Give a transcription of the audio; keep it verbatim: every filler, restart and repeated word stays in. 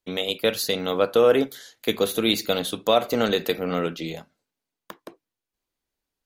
makers e innovatori che costruiscano e supportino le tecnologie.